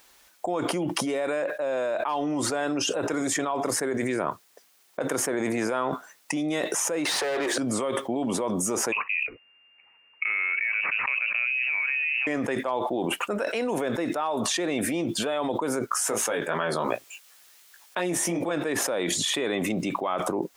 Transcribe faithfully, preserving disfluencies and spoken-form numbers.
com aquilo que era uh, há uns anos a tradicional terceira divisão. A terceira divisão tinha seis séries de dezoito clubes ou de dezasseis noventa e tal clubes. Portanto, em noventa e tal, descer em vinte já é uma coisa que se aceita, mais ou menos. Em cinquenta e seis, descer em vinte e quatro